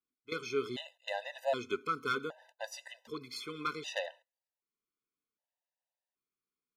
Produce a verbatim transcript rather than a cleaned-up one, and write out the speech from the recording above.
bergerie et un élevage de pintades, ainsi qu'une production maraîchère.